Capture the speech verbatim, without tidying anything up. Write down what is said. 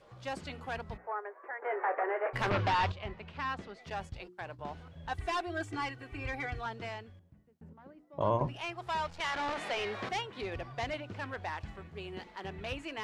Just incredible performance turned in by Benedict Cumberbatch, and the cast was just incredible. A fabulous night at the theater here in London. This is Marley Fuller oh. for the Anglophile Channel saying thank you to Benedict Cumberbatch for being an amazing actor.